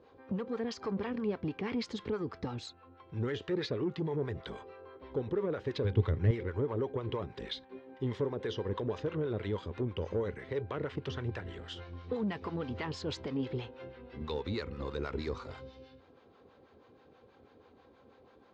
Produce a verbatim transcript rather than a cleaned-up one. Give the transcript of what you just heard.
No podrás comprar ni aplicar estos productos. No esperes al último momento. Comprueba la fecha de tu carné y renuévalo cuanto antes. Infórmate sobre cómo hacerlo en larioja.org barra fitosanitarios. Una comunidad sostenible. Gobierno de La Rioja.